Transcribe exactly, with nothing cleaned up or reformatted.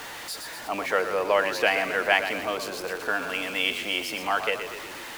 um, which are the largest diameter vacuum hoses that are currently in the H V A C market.